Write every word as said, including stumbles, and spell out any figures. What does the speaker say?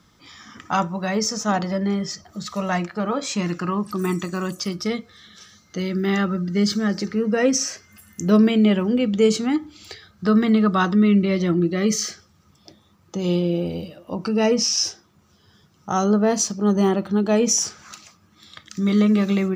आप गाइस सारे जने उसको लाइक करो, शेयर करो, कमेंट करो अच्छे अच्छे। तो मैं अब विदेश में आ चुकी हूँ गाइस, दो महीने रहूँगी विदेश में, दो महीने के बाद मैं इंडिया जाऊँगी गाइस। तो okay guys, all the best, अपना ध्यान रखना गाइस, मिलेंगे अगले वीडियो।